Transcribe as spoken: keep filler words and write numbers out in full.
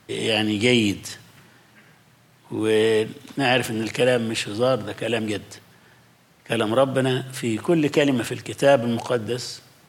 يعني جيد، ونعرف ان الكلام مش هزار، ده كلام جد، كلام ربنا في كل كلمة في الكتاب المقدس